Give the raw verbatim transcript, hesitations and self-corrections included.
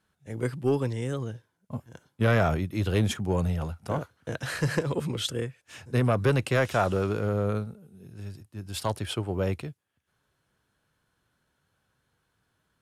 Ik ben geboren in Heerlen. Oh. Ja, ja, iedereen is geboren in Heerlen, toch? Ja, ja. Of Maastricht. Nee, maar binnen Kerkrade, uh, de, de stad heeft zoveel wijken.